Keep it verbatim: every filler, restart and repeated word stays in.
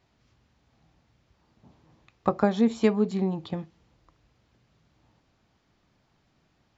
покажи все будильники